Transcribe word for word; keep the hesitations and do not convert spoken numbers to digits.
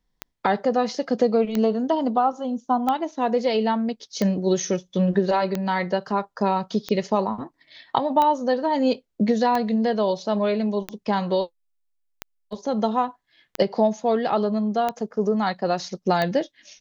Arkadaşlık kategorilerinde hani bazı insanlarla sadece eğlenmek için buluşursun. Güzel günlerde kaka, kikiri falan. Ama bazıları da hani güzel günde de olsa, moralin bozukken de olsa daha e, konforlu alanında takıldığın arkadaşlıklardır.